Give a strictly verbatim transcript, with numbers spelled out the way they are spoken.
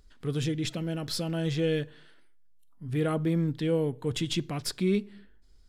Protože když tam je napsané, že vyrábím tyjo, kočičí packy,